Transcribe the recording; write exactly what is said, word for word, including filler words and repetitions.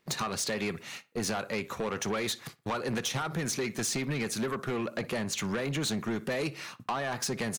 Tallaght Stadium is at a quarter to eight. While in the Champions League this evening, it's Liverpool against Rangers in Group A, Ajax against